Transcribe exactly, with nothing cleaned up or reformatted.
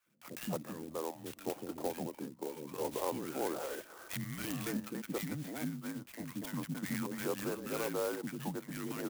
att de måste ta någonting på av ansvar här. Men väljarna där tog ett